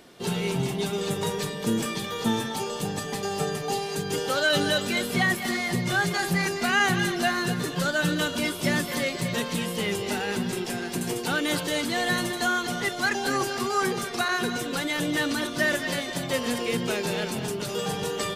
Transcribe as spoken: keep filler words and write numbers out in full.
Todo lo que se hace, todo se paga. Todo lo que se hace, aquí se paga. Aún estoy llorando por tu culpa. Mañana más tarde tendrás que pagarlo.